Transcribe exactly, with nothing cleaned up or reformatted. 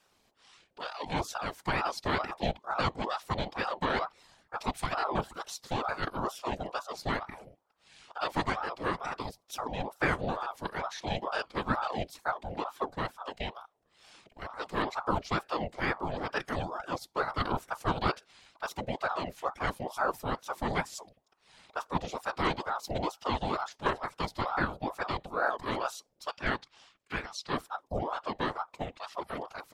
Das heißt, der erste Ergebnis von dem Tabor hat zwar auch extreme Auswirkungen, das ist nur ein. Also der Tabor hat es zunehmend verloren für Anschläge an Terroreinsatzungen der Flughafenbetreiber. Die amerikanische Botschaft in Kabul hat der U S-Behörden aufgefordert, das Gebiet am Flughafen sofort zu verlassen. Das britische Verteidigungsministerium sprach auf das Terror für den World News, Zitat, Gerichtshöfe ohne Bürger tödlich verurteilt.